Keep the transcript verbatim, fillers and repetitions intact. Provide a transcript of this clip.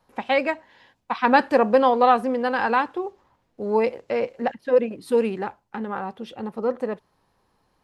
في حاجه، فحمدت ربنا والله العظيم ان انا قلعته. و إيه، لا سوري سوري، لا انا ما قلعتوش، انا فضلت لابسه.